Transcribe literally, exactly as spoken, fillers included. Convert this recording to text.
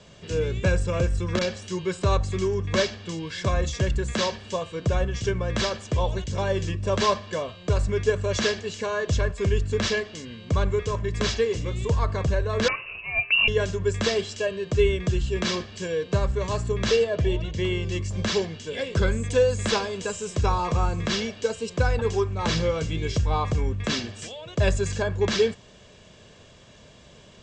Besser als du rappst, du bist absolut weg, du scheiß schlechtes Opfer. Für deinen Stimmeinsatz brauch ich drei Liter Wodka. Das mit der Verständlichkeit scheinst du nicht zu checken. Man wird auch nichts verstehen, würdest du a cappella rappen? Du bist echt eine dämliche Nutte, dafür hast du im B R B die wenigsten Punkte. Könnte es sein, dass es daran liegt, dass sich deine Runden anhören wie eine Sprachnotiz? Es ist kein Problem.